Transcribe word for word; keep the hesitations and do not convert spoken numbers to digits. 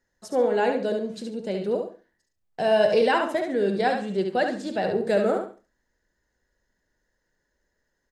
À ce moment-là, il me donne une petite bouteille d'eau. Euh, et là, en fait, le gars du Déquad, il dit bah, au gamin,